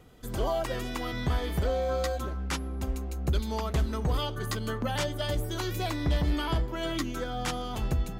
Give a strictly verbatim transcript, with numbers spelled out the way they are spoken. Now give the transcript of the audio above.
Told them when my fail. The more them no want to see me rise, I still send them my prayer.